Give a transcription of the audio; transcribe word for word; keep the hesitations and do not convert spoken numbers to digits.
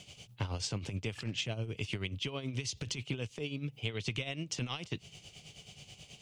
our Something Different show. If you're enjoying this particular theme, hear it again tonight at